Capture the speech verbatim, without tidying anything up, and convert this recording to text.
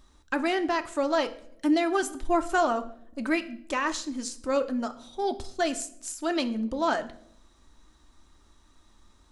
I ran back for a light, and there was the poor fellow, a great gash in his throat and the whole place swimming in blood.